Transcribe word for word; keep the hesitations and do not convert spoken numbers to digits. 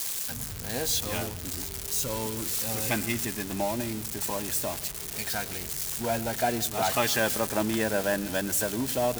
Yeah, so yeah. so uh, you can heat it in the morning before you start. Exactly. Well, that is. Du kannst äh, programmieren, wenn wenn es aufladen